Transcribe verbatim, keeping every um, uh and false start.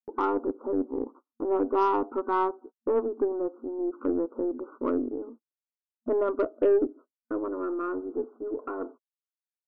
are the table, and that God provides everything that you need for your table for you. And number eight, I want to remind you that you are